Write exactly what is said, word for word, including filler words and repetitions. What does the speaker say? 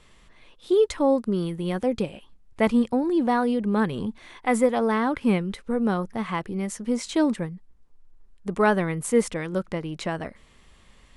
He told me the other day that he only valued money as it allowed him to promote the happiness of his children. The brother and sister looked at each other.